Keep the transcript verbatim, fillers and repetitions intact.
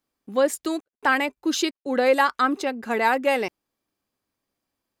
वस्तूंक ताणें कुशीक उडयला आमचें घड्याळ गेलें.